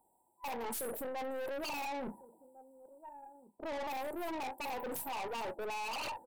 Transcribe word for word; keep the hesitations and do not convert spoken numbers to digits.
อ่านหนังสือคุณมันมีหรือยังรู้ไหมเรื่องนั้นกลายเป็นข่าวใหญ่ไปแล้ว